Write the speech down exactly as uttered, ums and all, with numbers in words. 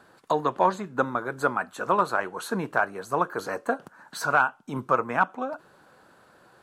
El depòsit d'emmagatzematge de les aigües sanitàries de la caseta serà impermeable